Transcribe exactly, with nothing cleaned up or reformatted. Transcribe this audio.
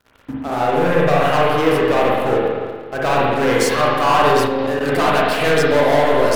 Uh, learn about how He is a God of hope, a God of grace, how God is a God that cares about all of us.